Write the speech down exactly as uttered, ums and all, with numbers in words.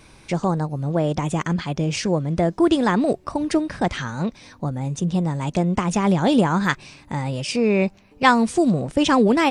之后呢，我们为大家安排的是我们的固定栏目空中课堂。我们今天呢来跟大家聊一聊哈，呃，也是让父母非常无奈